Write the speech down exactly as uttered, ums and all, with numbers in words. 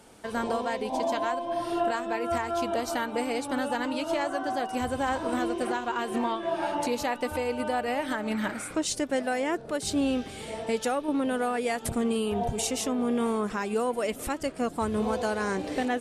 داوری که چقدر رهبری تاکید داشتن بهش، به نظرم یکی از انتظاراتی که حضرت حضرت زهرا از ما توی شرط فعلی داره همین هست. پشت ولایت باشیم، حجابمون رو رعایت کنیم، پوششمون و حیا و عفت که خانوما دارن.